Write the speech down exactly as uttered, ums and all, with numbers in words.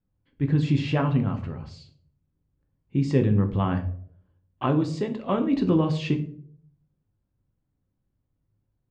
because she's shouting after us." He said in reply, "I was sent only to the lost sheep."